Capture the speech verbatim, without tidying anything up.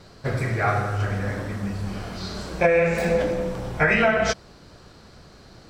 Perché gli altri non c'è niente, quindi. Eh, rilancio.